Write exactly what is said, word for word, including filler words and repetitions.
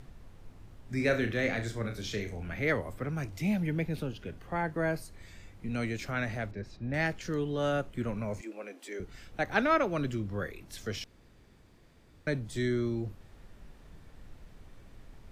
the other day, I just wanted to shave all my hair off. But I'm like, damn, you're making such good progress. You know, you're trying to have this natural look. You don't know if you want to do... Like, I know I don't want to do braids, for sure. I want to do...